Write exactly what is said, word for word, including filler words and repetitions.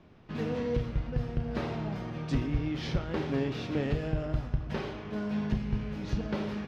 nicht mehr, die scheint nicht mehr.